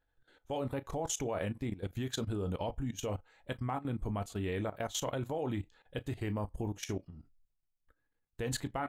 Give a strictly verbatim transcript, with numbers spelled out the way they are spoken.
hvor en rekordstor andel af virksomhederne oplyser, at manglen på materialer er så alvorlig, at det hæmmer produktionen. Danske Bank